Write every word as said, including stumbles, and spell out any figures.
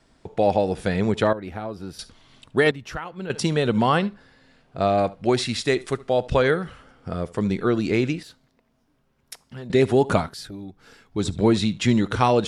Football Hall of Fame, which already houses Randy Troutman, a teammate of mine, uh, Boise State football player uh, from the early eighties, and Dave Wilcox, who was a Boise Junior College